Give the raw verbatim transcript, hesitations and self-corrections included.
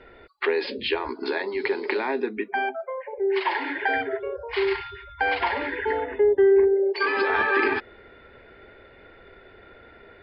Press jump, then you can glide a bit. That is